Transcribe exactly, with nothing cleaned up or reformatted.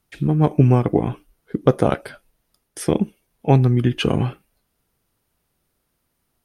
Mama umarła, chyba tak, co? Ona milczała.